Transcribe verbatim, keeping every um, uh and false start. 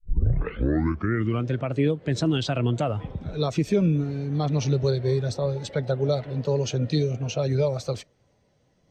creer durante el partido pensando en esa remontada. La afición más no se le puede pedir, ha estado espectacular en todos los sentidos, nos ha ayudado hasta el final.